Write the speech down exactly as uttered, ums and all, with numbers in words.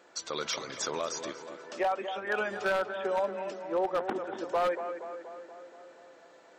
ostale članice vlasti. Ja lično vjerujem da će oni i ovoga puta se baviti